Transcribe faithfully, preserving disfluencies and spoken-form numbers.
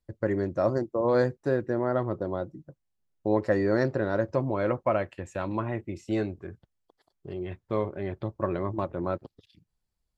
experimentados en todo este tema de las matemáticas, como que ayudan a entrenar estos modelos para que sean más eficientes en estos, en estos problemas matemáticos.